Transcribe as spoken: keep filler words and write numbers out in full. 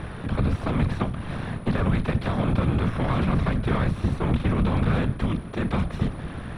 de cinq mille cent. Il abritait quarante tonnes de fourrage, un tracteur et six cents kilos d'engrais. Tout est parti.